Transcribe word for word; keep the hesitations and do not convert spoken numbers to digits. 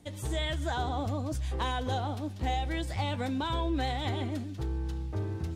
It says, oh, I love Paris every moment.